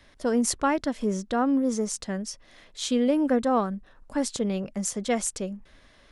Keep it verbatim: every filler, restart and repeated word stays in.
So in spite of his dumb resistance, she lingered on, questioning and suggesting.